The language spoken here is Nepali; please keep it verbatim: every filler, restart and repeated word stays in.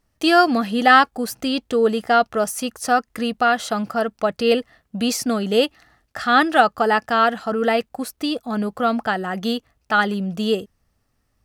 त्यो महिला कुस्ती टोलीका प्रशिक्षक कृपा शङ्कर पटेल बिस्नोईले खान र कलाकारहरूलाई कुस्ती अनुक्रमका लागि तालिम दिए।